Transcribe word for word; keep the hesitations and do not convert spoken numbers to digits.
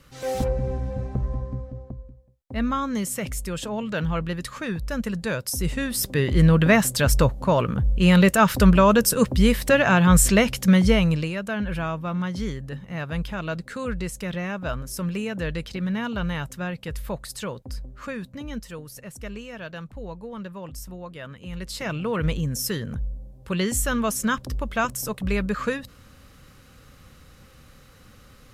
En man i sextioårsåldern har blivit skjuten till döds i Husby i nordvästra Stockholm. Enligt Aftonbladets uppgifter är han släkt med gängledaren Rawa Majid, även kallad kurdiska räven, som leder det kriminella nätverket Foxtrot. Skjutningen tros eskalera den pågående våldsvågen enligt källor med insyn. Polisen var snabbt på plats och blev beskjuten.